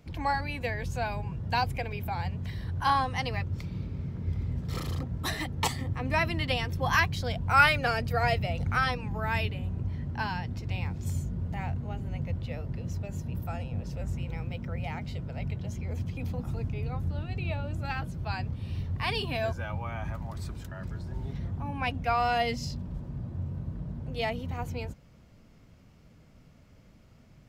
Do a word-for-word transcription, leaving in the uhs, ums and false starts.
tomorrow either, so that's gonna be fun. Um, anyway, I'm driving to dance. Well, actually, I'm not driving. I'm riding uh, to dance. That wasn't a good joke. It was supposed to be funny. It was supposed to, you know, make a reaction, but I could just hear the people clicking off the video, so that's fun. Anywho. Is that why I have more subscribers than you? Oh my gosh. Yeah, he passed me his...